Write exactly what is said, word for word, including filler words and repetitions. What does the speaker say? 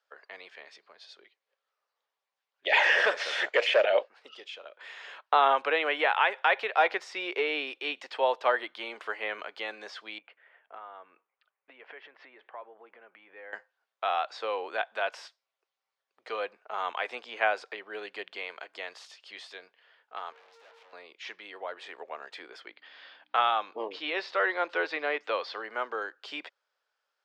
or any fantasy points this week. Yeah, get shut out. Get shut out. Um, but anyway, yeah, I, I could I could see a eight to twelve target game for him again this week. Um, the efficiency is probably going to be there, uh, so that that's good. Um, I think he has a really good game against Houston. Um, definitely should be your wide receiver one or two this week. Um, mm. He is starting on Thursday night though, so remember keep